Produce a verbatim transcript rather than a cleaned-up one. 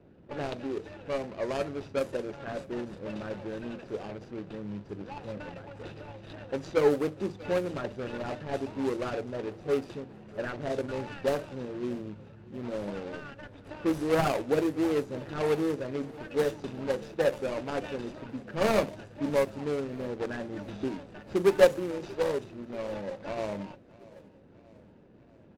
Now, dude, from a lot of the stuff that has happened in my journey to obviously bring me to this point in my journey. And so with this point in my journey, I've had to do a lot of meditation, and I've had to most definitely, you know, figure out what it is and how it is I need to progress to the next step on my journey to become the multimillionaire that I need to be. So with that being said, you know, um,